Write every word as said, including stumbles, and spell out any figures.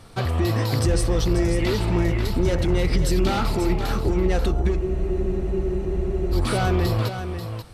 Где сложные рифмы, нет, у меня их иди нахуй. У меня тут пи... руками.